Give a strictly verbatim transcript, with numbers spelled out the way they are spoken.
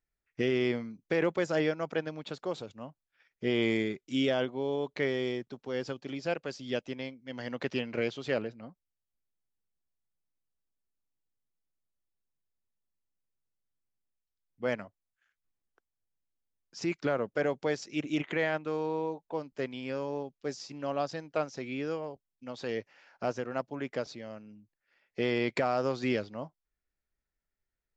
Eh, pero pues ahí uno aprende muchas cosas, ¿no? Eh, y algo que tú puedes utilizar, pues si ya tienen, me imagino que tienen redes sociales, ¿no? Bueno, sí, claro, pero pues ir, ir creando contenido, pues si no lo hacen tan seguido, no sé, hacer una publicación eh, cada dos días, ¿no?